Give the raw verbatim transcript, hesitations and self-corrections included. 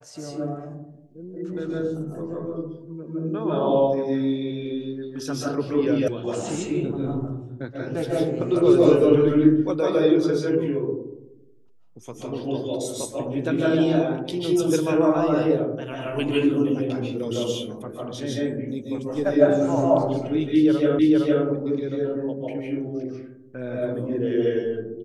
No, di misantropia quasi. Guarda, io per esempio ho fatto molto stop in vita mia, chi non si fermava mai erano quelli con le macchine grosse, per farti un esempio, nei quartieri del nord, ricchi erano quelli che erano un po' più, eh, come dire,